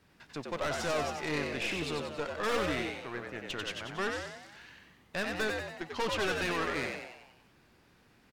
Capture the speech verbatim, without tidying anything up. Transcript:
to put ourselves in the shoes of the early Corinthian church members and the, the culture that they were in.